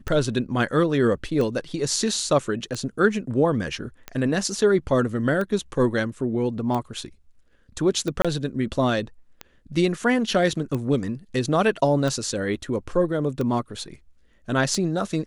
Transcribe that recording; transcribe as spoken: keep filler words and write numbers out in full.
President my earlier appeal that he assists suffrage as an urgent war measure and a necessary part of America's program for world democracy. To which the President replied, "The enfranchisement of women is not at all necessary to a program of democracy, and I see nothing